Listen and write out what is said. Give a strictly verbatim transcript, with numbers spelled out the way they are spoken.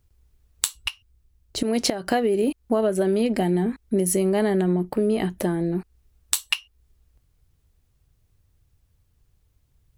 Kimwe cya kabiri wabaza igana ni zingana na makumi atanu.